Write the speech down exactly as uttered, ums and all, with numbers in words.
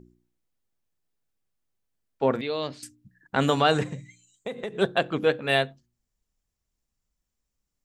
Por Dios, ando mal de la cultura general.